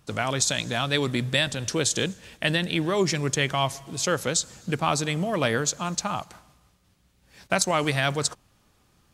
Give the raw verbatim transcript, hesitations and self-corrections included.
The valley sank down, they would be bent and twisted, and then erosion would take off the surface, depositing more layers on top. That's why we have what's called